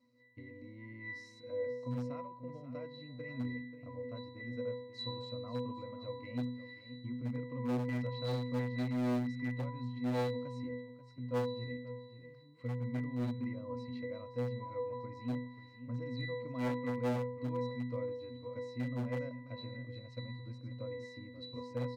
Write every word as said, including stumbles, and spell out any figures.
Eles, eh, começaram com vontade de empreender. A vontade deles era solucionar o problema de alguém, e o primeiro problema que eles acharam foi de escritórios de advocacia, escritórios de direito. Foi o primeiro embrião, assim, chegaram até a desenvolver alguma coisinha, mas eles viram que o maior problema do escritório de advocacia não era a, o gerenciamento do escritório em si, dos processos,